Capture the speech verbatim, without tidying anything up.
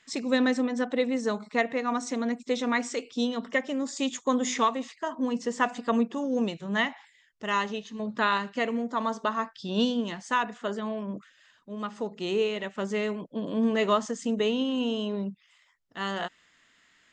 consigo ver mais ou menos a previsão, que eu quero pegar uma semana que esteja mais sequinha, porque aqui no sítio, quando chove, fica ruim, você sabe, fica muito úmido, né? Pra gente montar, quero montar umas barraquinhas, sabe? Fazer um, uma fogueira, fazer um, um um negócio assim bem